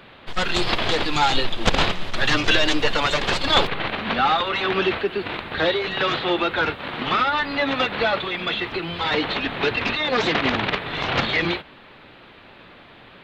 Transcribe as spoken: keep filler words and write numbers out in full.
فريسكت مالتو قدم بلان እንደተመለከትነው ያውሬው ምልክት ከሌለው ሰው በቀር ማንንም መግዛት ወይ መሸከም ማይችልበት ጊዜ ነው የሚሆነው